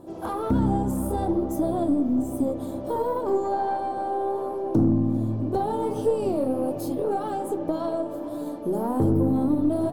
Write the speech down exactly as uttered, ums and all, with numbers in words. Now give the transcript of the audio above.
Burn it here, watch it rise above like wonder.